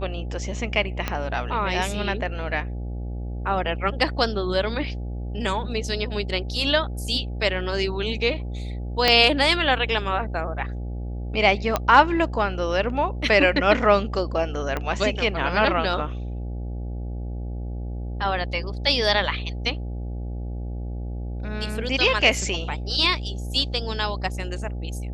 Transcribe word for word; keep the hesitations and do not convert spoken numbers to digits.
bonitos y hacen caritas adorables. Ay, me dan sí. una ternura. Ahora, ¿roncas cuando duermes? No, mi sueño es muy tranquilo, sí, pero no divulgue. Pues nadie me lo ha reclamado hasta ahora. Mira, yo hablo cuando duermo, pero no ronco cuando duermo, así bueno, que no, no ronco. No. Ahora, ¿te gusta ayudar a la gente? Mm, Disfruto diría más que de su sí. compañía y sí tengo una vocación de servicio.